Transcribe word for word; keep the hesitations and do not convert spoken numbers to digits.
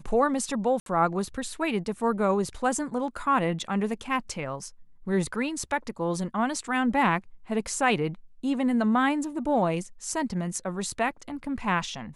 poor Mister Bullfrog was persuaded to forego his pleasant little cottage under the cattails, where his green spectacles and honest round back had excited, even in the minds of the boys, sentiments of respect and compassion.